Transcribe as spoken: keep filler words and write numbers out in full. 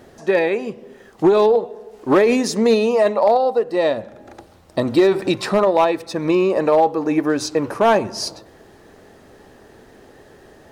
day will raise me and all the dead, and give eternal life to me and all believers in Christ.